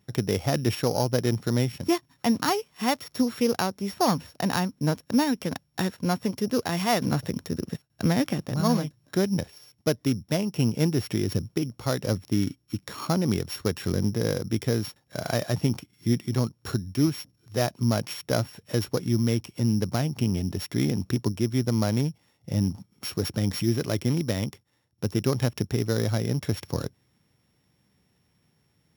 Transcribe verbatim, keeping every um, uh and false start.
Okay, they had to show all that information. Yeah, and I had to fill out these forms, and I'm not American. I have nothing to do. I had nothing to do with America at that My moment. Goodness. But the banking industry is a big part of the economy of Switzerland uh, because I, I think you, you don't produce that much stuff as what you make in the banking industry, and people give you the money, and Swiss banks use it like any bank, but they don't have to pay very high interest for it.